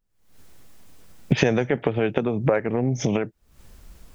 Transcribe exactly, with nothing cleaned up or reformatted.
Siento que pues ahorita los backrooms